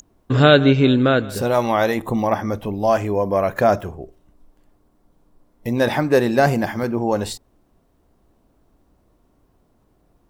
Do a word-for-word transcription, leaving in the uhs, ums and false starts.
هذه المادة. السلام عليكم ورحمة الله وبركاته. إن الحمد لله نحمده ونستعينه